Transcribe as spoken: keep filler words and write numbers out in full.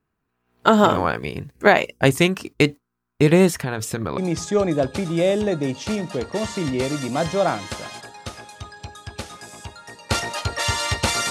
Uh-huh. You know what I mean? Right. I think it it is kind of similar. Dimissioni dal P D L dei cinque consiglieri di maggioranza.